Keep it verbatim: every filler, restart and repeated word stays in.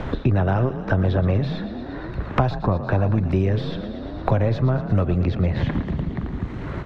I Nadal, de mes a mes, Pasqua cada vuit dies, Quaresma no vinguis més.